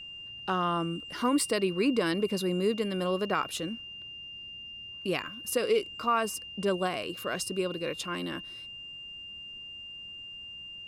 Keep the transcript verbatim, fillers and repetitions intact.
Um, home study redone because we moved in the middle of adoption. Yeah, so it caused delay for us to be able to go to China.